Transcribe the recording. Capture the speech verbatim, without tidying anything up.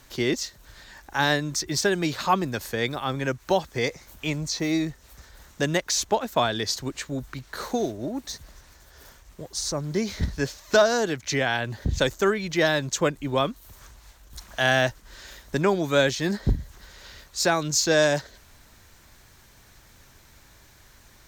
kid, and instead of me humming the thing, I'm going to bop it into the next Spotify list, which will be called, what's Sunday? The third of Jan, so three Jan twenty-one. Uh, the normal version sounds uh,